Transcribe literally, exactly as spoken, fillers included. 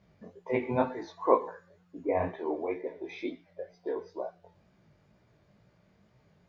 Taking up his crook, he began to awaken the sheep that still slept.